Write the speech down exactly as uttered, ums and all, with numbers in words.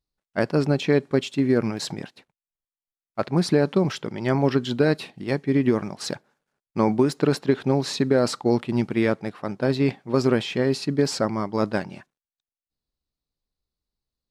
А это означает почти верную смерть. От мысли о том, что меня может ждать, я передернулся, но быстро стряхнул с себя осколки неприятных фантазий, возвращая себе самообладание.